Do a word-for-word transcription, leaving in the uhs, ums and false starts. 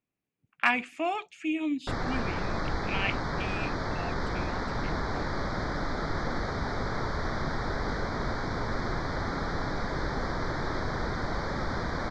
I thought the unscrewing might be automatic.